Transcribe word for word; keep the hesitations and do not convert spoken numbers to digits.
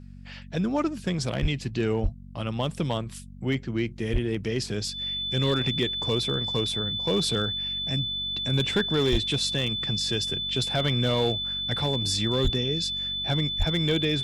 And then what are the things that I need to do on a month-to-month, week-to-week, day-to-day basis in order to get closer and closer and closer? And and the trick really is just staying consistent, just having no, I call them zero days, having having no days